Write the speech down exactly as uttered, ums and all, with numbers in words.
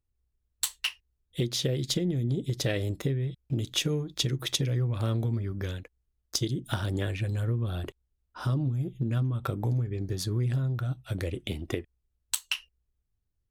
Ekiyaayi ky'enyonyi ekya Entebbe nikyo kirikukirayo obuhanga omu Uganda. Kiri aha nyanja Narubaare hamwe n'amaka g'omwebembezi w'eihanga agari Entebbe.